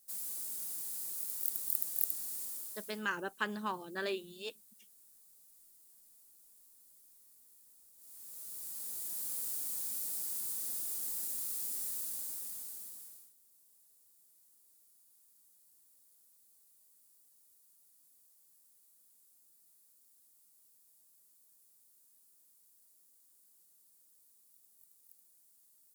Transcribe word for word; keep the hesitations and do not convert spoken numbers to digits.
จะเป็นหมาแบบพันธุ์หอนอะไรอย่างนี้